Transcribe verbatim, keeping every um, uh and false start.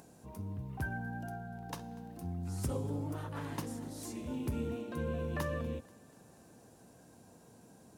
So my eyes can see.